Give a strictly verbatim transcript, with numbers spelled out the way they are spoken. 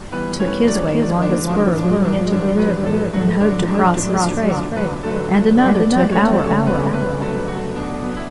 took his way along the spur leading into the river and hoped to cross his trail, and another took our hour.